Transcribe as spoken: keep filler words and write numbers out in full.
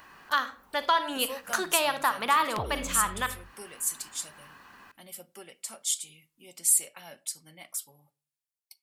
อะแต่ตอนนี้คือแกยังจับไม่ได้เลยว่าเป็นฉันน่ะAnd if a bullet touched you, you had to sit out till the next war.